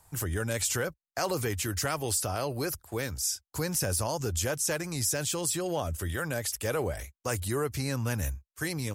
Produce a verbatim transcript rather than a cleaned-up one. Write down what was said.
For your next trip, elevate your travel style with Quince. Quince has all the jet-setting essentials you'll want for your next getaway, like European linen, premium